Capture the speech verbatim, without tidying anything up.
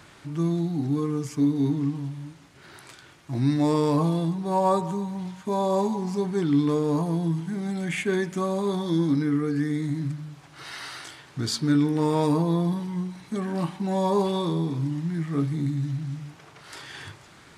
عبده ورسوله أما بعد فأعوذ بالله من الشيطان الرجيم بسم الله الرحمن الرحيم